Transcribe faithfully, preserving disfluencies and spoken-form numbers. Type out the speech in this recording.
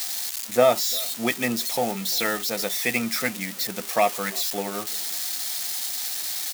Thus, Whitman's poem serves as a fitting tribute to the proper explorer.